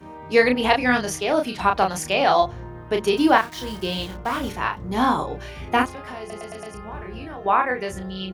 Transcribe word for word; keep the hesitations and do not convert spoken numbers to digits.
You're going to be heavier on the scale if you topped on the scale, but did you actually gain body fat? No. That's because water, you know, water doesn't mean